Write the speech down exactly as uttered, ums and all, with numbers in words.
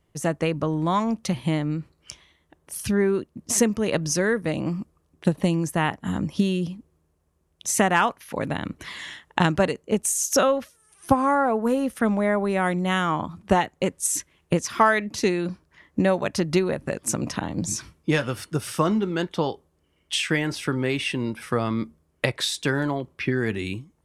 is that they belong to him through simply observing the things that um, he set out for them. Uh, but it, it's so far away from where we are now that it's it's hard to know what to do with it sometimes. Yeah, the the fundamental transformation from external purity